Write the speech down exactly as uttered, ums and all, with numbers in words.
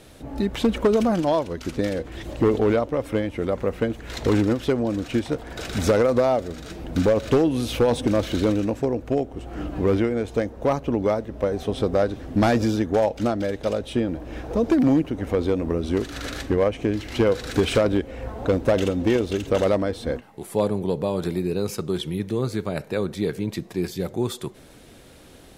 E precisa de coisa mais nova, que tem que olhar para frente, olhar para frente. Hoje mesmo saiu uma notícia desagradável. Embora todos os esforços que nós fizemos, e não foram poucos, o Brasil ainda está em quarto lugar de país, sociedade mais desigual na América Latina. Então tem muito o que fazer no Brasil. Eu acho que a gente precisa deixar de cantar grandeza e trabalhar mais sério. O Fórum Global de Liderança dois mil e doze vai até o dia vinte e três de agosto.